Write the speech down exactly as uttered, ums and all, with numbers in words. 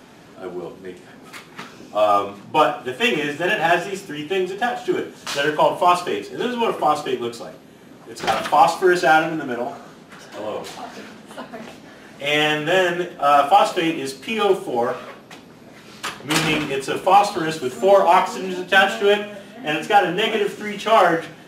I will, maybe I will. Um, but the thing is, then it has these three things attached to it that are called phosphates. And this is what a phosphate looks like. It's got a phosphorus atom in the middle. Hello. Sorry. And then uh, phosphate is P O four, meaning it's a phosphorus with four oxygens attached to it, and it's got a negative three charge,